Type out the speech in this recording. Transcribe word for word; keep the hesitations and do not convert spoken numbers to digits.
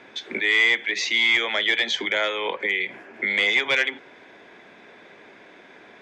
depresivo mayor en su grado eh, medio para el